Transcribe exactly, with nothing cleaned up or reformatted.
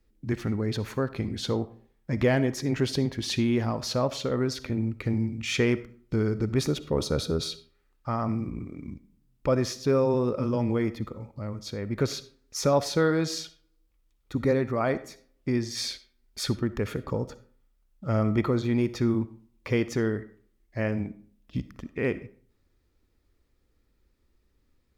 different ways of working. So again, it's interesting to see how self-service can can shape the, the business processes, um, but it's still a long way to go, I would say, because self-service, to get it right, is super difficult, um, because you need to cater and you, it,